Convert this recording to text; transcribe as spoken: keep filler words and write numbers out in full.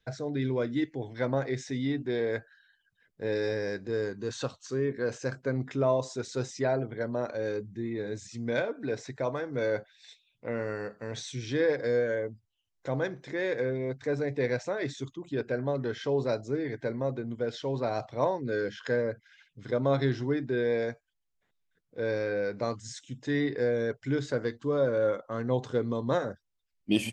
des loyers pour vraiment essayer de, euh, de, de sortir euh, certaines classes sociales vraiment euh, des euh, immeubles. C'est quand même euh, un, un sujet euh, quand même très, euh, très intéressant et surtout qu'il y a tellement de choses à dire et tellement de nouvelles choses à apprendre. Euh, je serais vraiment réjoui de, euh, d'en discuter euh, plus avec toi euh, un autre moment. Mais je